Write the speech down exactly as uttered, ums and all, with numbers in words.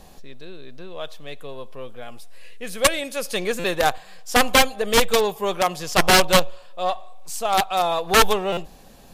So you do, you do watch makeover programs. It's very interesting, isn't it? Uh, sometimes the makeover programs is about the uh, uh, overrun